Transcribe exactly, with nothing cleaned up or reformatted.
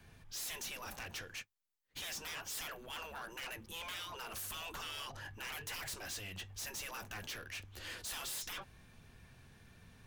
since he left that church. He has not said one word, not an email, not a phone call, not a text message since he left that church. So step